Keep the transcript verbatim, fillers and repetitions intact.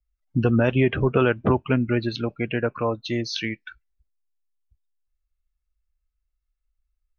The Marriott Hotel at Brooklyn Bridge is located across J Street.